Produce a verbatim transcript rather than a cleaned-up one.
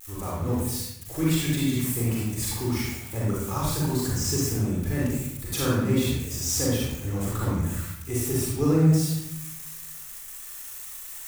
Throughout notice, quick strategic thinking is crucial, and with obstacles consistently impending, determination is essential in overcoming them. It's this willingness